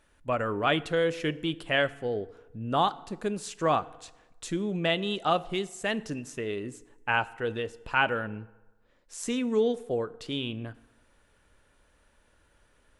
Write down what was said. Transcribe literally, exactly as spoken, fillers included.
But a writer should be careful not to construct too many of his sentences after this pattern. See Rule fourteen.